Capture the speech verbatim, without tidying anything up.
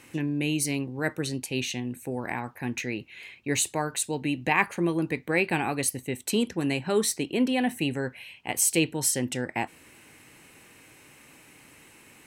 an amazing representation for our country. Your Sparks will be back from Olympic break on August the fifteenth when they host the Indiana Fever at Staples Center at